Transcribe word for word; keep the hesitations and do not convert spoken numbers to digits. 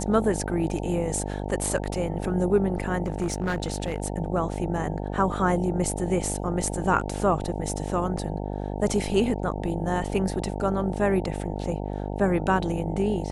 its mother's greedy ears that sucked in from the womankind of these magistrates and wealthy men how highly Mister This or Mister That thought of Mister Thornton, that if he had not been there things would have gone on very differently, very badly indeed.